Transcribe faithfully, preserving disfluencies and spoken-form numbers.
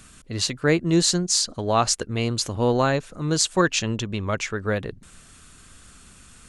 It is a great nuisance, a loss that maims the whole life, a misfortune to be much regretted.